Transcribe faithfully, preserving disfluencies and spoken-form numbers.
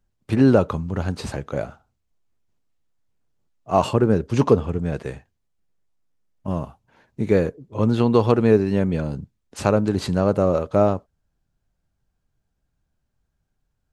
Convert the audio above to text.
빌라 건물을 한 채 살 거야. 아, 허름해야 돼. 무조건 허름해야 돼. 어. 이게 어느 정도 허름해야 되냐면 사람들이 지나가다가